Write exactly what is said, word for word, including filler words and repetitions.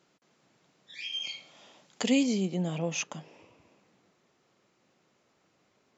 крейзи единорожка